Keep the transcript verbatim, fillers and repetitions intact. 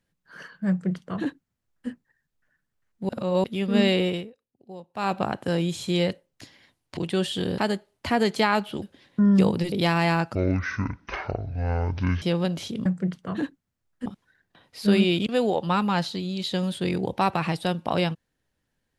还不知道。我因嗯为我爸爸的一些，不就是他的他的家族有嗯，的压呀高血糖啊这些问题嘛，还不知道。所嗯以因为我妈妈是医生，所以我爸爸还算保养。